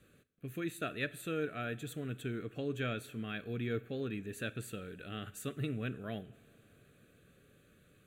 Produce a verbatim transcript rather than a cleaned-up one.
Before you start the episode, I just wanted to apologize for my audio quality this episode. Uh, something went wrong.